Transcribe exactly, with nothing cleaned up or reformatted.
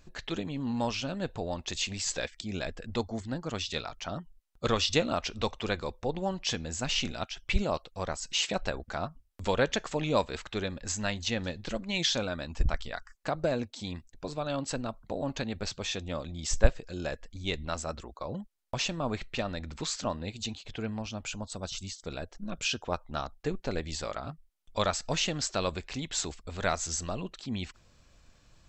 którymi możemy połączyć listewki L E D do głównego rozdzielacza, rozdzielacz, do którego podłączymy zasilacz, pilot oraz światełka, woreczek foliowy, w którym znajdziemy drobniejsze elementy takie jak kabelki, pozwalające na połączenie bezpośrednio listew L E D jedna za drugą, osiem małych pianek dwustronnych, dzięki którym można przymocować listwy L E D na przykład na tył telewizora oraz osiem stalowych klipsów wraz z malutkimi